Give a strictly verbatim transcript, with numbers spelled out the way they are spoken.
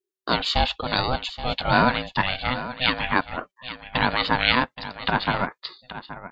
Els seus coneguts ho trobaven intel·ligent i amigable, però més aviat reservat.